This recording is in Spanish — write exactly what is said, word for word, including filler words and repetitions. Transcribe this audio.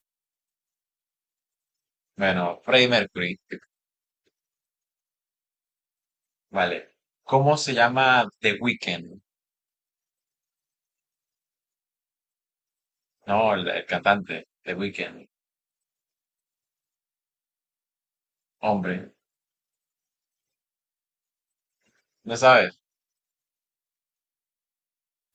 Bueno, Freddie Mercury. Vale. ¿Cómo se llama The Weeknd? No, el, el cantante, The Weeknd. Hombre, ¿no sabes?